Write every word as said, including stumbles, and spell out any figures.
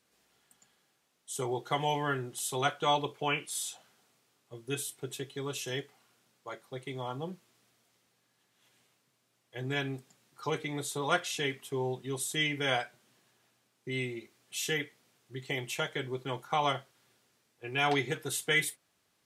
So we'll come over and select all the points of this particular shape by clicking on them. And then clicking the Select Shape tool, you'll see that the shape became checkered with no color. And now we hit the space